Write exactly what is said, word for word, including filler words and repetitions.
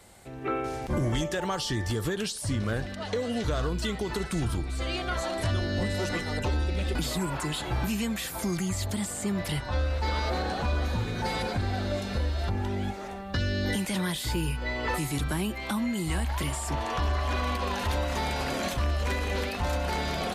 O Intermarché de Aveiras de Cima é o lugar onde encontra tudo. Juntos, vivemos felizes para sempre. Intermarché. Viver bem ao melhor preço.